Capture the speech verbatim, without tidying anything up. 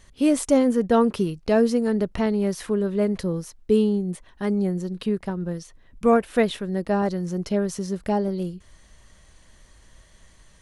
Here stands a donkey, dozing under panniers full of lentils, beans, onions and cucumbers, brought fresh from the gardens and terraces of Galilee.